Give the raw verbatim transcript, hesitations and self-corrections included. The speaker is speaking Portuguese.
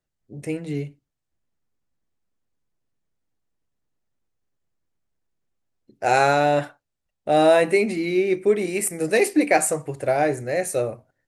Entendi. Ah, ah, entendi. Por isso. Não tem explicação por trás, né? Só.